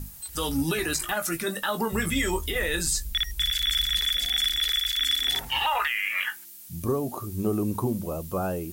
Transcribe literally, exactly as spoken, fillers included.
The latest African album review is... Loading! Broke Nolumkumbwa by